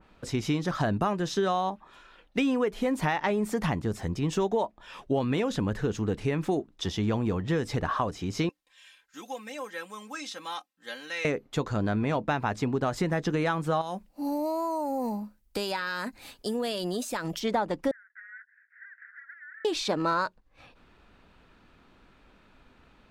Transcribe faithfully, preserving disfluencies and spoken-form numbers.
其实是很棒的事哦。另一位天才爱因斯坦就曾经说过，我没有什么特殊的天赋，只是拥有热切的好奇心。如果没有人问为什么，人类就可能没有办法进步到现在这个样子哦。哦，对呀，因为你想知道的更为什么